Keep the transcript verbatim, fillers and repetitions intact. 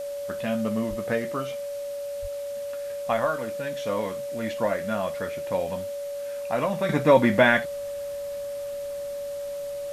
pretend to move the papers? I hardly think so, at least right now, Tricia told him. I don't think that they'll be back